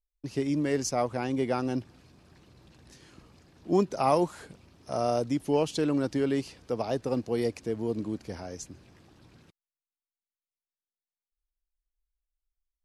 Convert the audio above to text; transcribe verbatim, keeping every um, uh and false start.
E-Mails auch eingegangen und auch äh, die Vorstellung natürlich der weiteren Projekte wurden gut geheißen.